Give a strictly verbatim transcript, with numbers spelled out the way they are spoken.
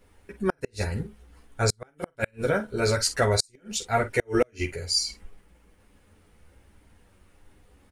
Aquest mateix any es van reprendre les excavacions arqueològiques.